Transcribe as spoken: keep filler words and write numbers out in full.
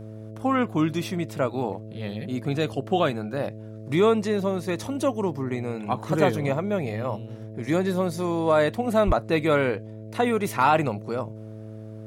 폴 골드슈미트라고 예. 이 굉장히 거포가 있는데 류현진 선수의 천적으로 불리는 아, 타자 중에 한 명이에요. 음. 류현진 선수와의 통산 맞대결 타율이 사 할이 넘고요.